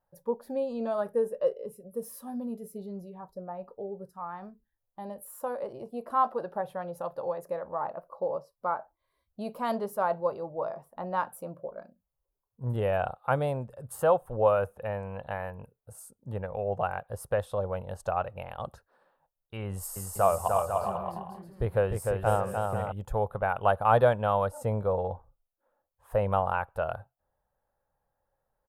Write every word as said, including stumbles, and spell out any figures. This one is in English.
books me, you know, like there's there's so many decisions you have to make all the time, and it's so you can't put the pressure on yourself to always get it right, of course, but you can decide what you're worth, and that's important. Yeah, I mean, self-worth and and you know all that, especially when you're starting out, is so hard, so hard. because because um, um, you know, you talk about, like, I don't know a single female actor